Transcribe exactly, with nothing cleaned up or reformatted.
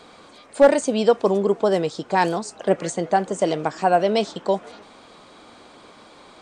Fue recibido por un grupo de mexicanos, representantes de la Embajada de México,